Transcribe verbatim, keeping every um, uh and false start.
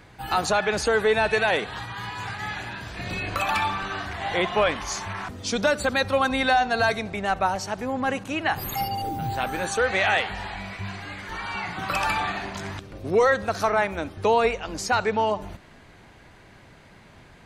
Ang sabi ng survey natin ay eight points. Syudad sa Metro Manila na laging binabaha, sabi mo Marikina. Ang sabi ng survey ay word na karime ng toy, ang sabi mo